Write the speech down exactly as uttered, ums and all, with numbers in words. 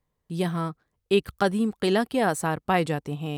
یہاں ایک قدیم قلعہ کے آثار پائے جاتے ہیں ۔